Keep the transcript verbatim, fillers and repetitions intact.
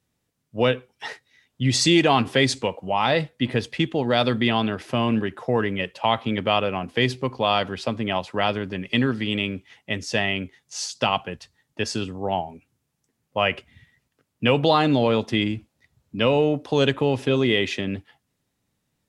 what you see it on Facebook. Why? Because people rather be on their phone recording it, talking about it on Facebook Live or something else, rather than intervening and saying, stop it. This is wrong. Like, no blind loyalty, no political affiliation,